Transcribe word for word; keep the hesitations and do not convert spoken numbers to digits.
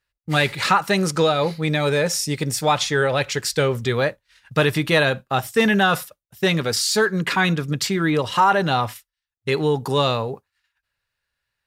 Like hot things glow. We know this. You can watch your electric stove do it. But if you get a, a thin enough thing of a certain kind of material hot enough, it will glow.